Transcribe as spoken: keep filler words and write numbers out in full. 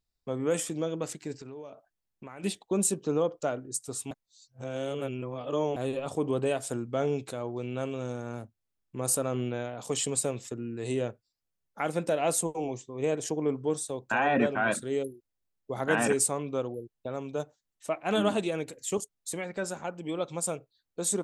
ما بيبقاش في دماغي بقى فكره اللي هو ما عنديش كونسبت اللي هو بتاع الاستثمار. انا اللي هو أقرأ اخد ودائع في البنك، او ان انا مثلا اخش مثلا في اللي هي، عارف انت الاسهم وهي شغل البورصه والكلام ده عارف عارف المصريه، وحاجات زي عارف. ساندر والكلام ده. فانا مم. الواحد يعني ك- شفت سمعت كذا حد بيقول لك مثلا اصرف